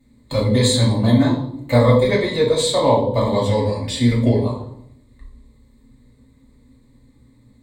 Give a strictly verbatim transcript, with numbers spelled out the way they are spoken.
També s'anomena carretera vella de Salou per la zona on circula.